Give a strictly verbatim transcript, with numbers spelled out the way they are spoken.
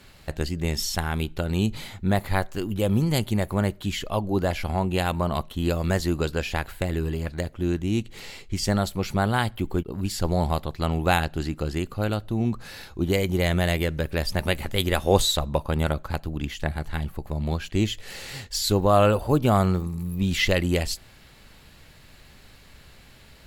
hát az idén számítani, meg hát ugye mindenkinek van egy kis aggódás a hangjában, aki a mezőgazdaság felől érdeklődik, hiszen azt most már látjuk, hogy visszavonhatatlanul változik az éghajlatunk, ugye egyre melegebbek lesznek, meg hát egyre hosszabbak a nyarak, hát úristen, hát hány fok van most is. Szóval hogyan viseli ezt